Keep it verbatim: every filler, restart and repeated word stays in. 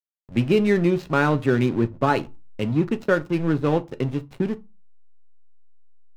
Begin your new smile journey with Byte, and you could start seeing results in just two to